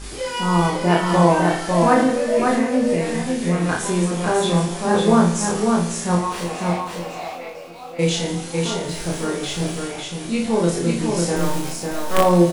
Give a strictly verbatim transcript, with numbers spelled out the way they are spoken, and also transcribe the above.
Oh, that ball, that ball. Why did we why did we do anything? One that season, at once, at once. How often, how often. Patient, patient, preparation, preparation. You told us it would be so, so. Oh.